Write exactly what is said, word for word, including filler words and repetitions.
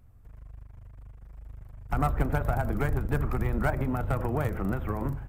I must confess I had the greatest difficulty in dragging myself away from this room.